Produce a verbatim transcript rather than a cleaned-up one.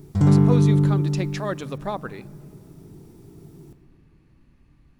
I suppose you've come to take charge of the property.